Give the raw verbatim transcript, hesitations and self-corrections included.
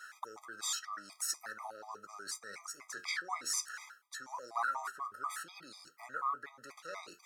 over the streets and all of those things. It's a choice to allow for graffiti and urban decay.